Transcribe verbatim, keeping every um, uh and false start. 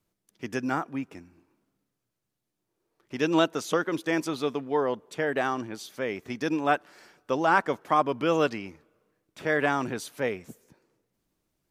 He did not weaken. He didn't let the circumstances of the world tear down his faith. He didn't let the lack of probability tear down his faith.